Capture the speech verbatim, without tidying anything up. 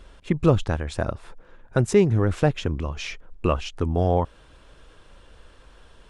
She blushed at herself, and seeing her reflection blush, blushed the more.